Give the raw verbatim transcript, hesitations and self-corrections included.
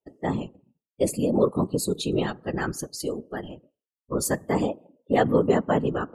सकता है, इसलिए मूर्खों की सूची में आपका नाम सबसे ऊपर है। हो सकता है कि अब वो व्यापारी वापस